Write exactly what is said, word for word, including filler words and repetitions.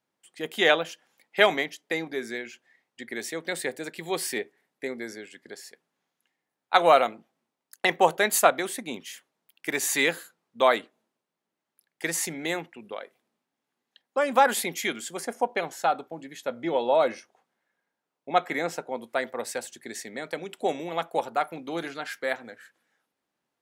que, que elas realmente têm o desejo de crescer. Eu tenho certeza que você tem o desejo de crescer. Agora, é importante saber o seguinte: crescer dói. Crescimento dói. Dói em vários sentidos. Se você for pensar do ponto de vista biológico, uma criança, quando está em processo de crescimento, é muito comum ela acordar com dores nas pernas.